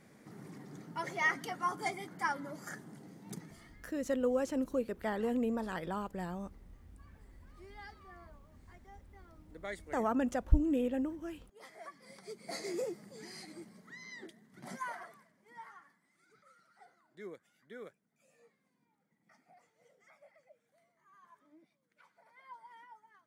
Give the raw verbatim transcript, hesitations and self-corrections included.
Ach ja, ik heb altijd het touw nog. คือฉันรู้ว่าฉันคุยกับแกเรื่องนี้มาหลายรอบแล้วแต่ว่ามันจะพรุ่งนี้แล้วนุ้ยดูดู